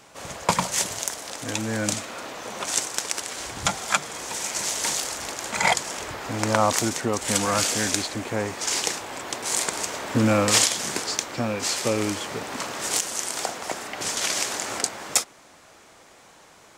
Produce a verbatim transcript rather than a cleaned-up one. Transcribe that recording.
And then and yeah, I'll put a trail camera right there just in case. Who knows? It's kind of exposed, but